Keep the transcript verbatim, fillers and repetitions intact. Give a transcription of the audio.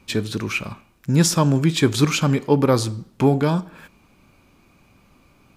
Cię wzrusza. Niesamowicie wzrusza mnie obraz Boga,